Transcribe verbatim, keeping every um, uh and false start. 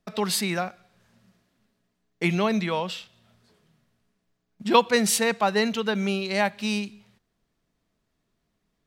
torcida y no en Dios. Yo pensé para dentro de mí, he aquí,